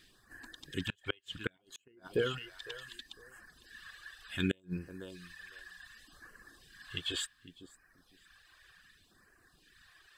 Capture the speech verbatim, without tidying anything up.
It just makes a bad shape there. And then, and then, you just, you just,